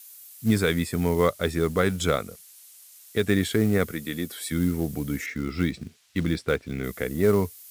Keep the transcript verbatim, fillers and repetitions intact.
независимого Азербайджана. Это решение определит всю его будущую жизнь и блистательную карьеру